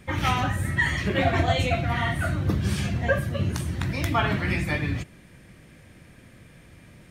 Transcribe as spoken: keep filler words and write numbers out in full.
Across, bring my leg across, and squeeze. Anybody over here said it.